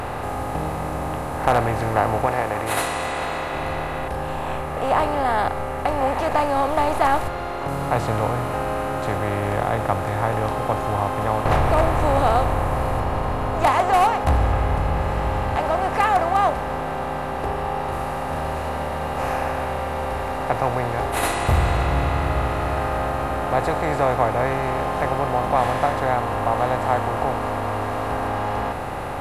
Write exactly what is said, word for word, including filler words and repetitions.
Hay là mình dừng lại mối quan hệ này đi? Ý anh là anh muốn chia tay ngày hôm nay sao? Anh xin lỗi, chỉ vì anh cảm thấy hai đứa không còn phù hợp với nhau nữa. Không phù hợp? Dạ rồi, anh có người khác rồi đúng không? Em thông minh đấy. Và trước khi rời khỏi đây, anh có một món quà muốn tặng cho em vào Valentine cuối cùng.